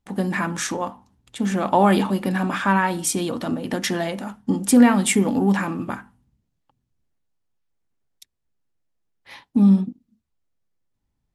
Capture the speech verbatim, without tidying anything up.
不跟他们说，就是偶尔也会跟他们哈拉一些有的没的之类的，嗯，尽量的去融入他们吧。嗯。